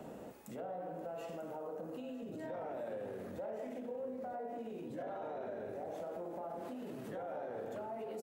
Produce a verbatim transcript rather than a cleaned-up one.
जय गीता श्रीमद् भागवतम की जय, जय श्री गौर निताय की जय, जय श्री प्रभुपाद की जय, जय